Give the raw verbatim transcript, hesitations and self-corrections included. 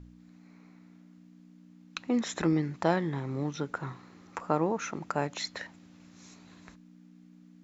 инструментальная музыка в хорошем качестве